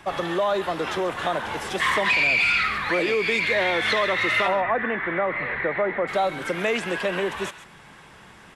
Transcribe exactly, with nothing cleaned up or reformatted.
Got them live on the tour of Connacht. It's just something else. Are you a big uh, Saw Doctors fan? Oh, I've been in for now since their very first album. It's amazing they came here to this